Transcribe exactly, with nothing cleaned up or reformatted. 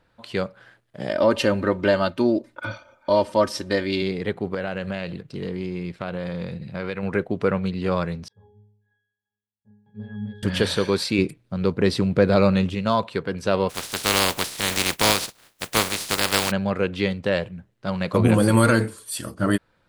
occhio, eh, o c'è un problema tu, o forse devi recuperare meglio, ti devi fare, avere un recupero migliore. Insomma. È successo così, quando ho preso un pedalone nel ginocchio, pensavo fosse solo questione di riposo, e poi ho visto che avevo un'emorragia interna da Vabbè, ma un'ecografia. l'emorragia, sì, ho capito.